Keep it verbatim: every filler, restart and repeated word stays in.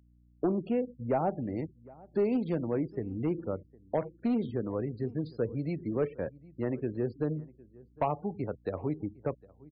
उनके याद में तेईस जनवरी से लेकर और तीस जनवरी जिस दिन शहीदी दिवस है, यानी कि जिस दिन बापू की हत्या हुई थी, तब